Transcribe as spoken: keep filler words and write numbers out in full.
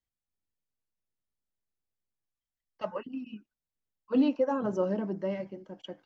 طب قولي قولي كده على ظاهرة بتضايقك انت بشكل